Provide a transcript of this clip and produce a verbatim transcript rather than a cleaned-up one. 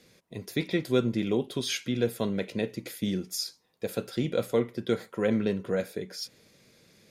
Entwickelt wurden die Lotus-Spiele von Magnetic Fields, der Vertrieb erfolgte durch Gremlin Graphics.